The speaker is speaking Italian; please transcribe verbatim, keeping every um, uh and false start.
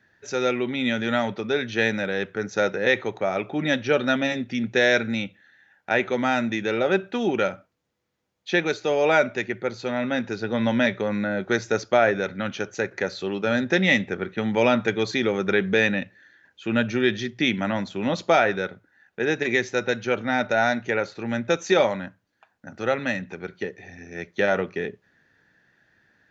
pezzo d'alluminio di un'auto del genere e pensate, ecco qua, alcuni aggiornamenti interni ai comandi della vettura. C'è questo volante che personalmente, secondo me, con questa Spider non ci azzecca assolutamente niente, perché un volante così lo vedrei bene su una Giulia G T, ma non su uno Spider. Vedete che è stata aggiornata anche la strumentazione, naturalmente, perché è chiaro che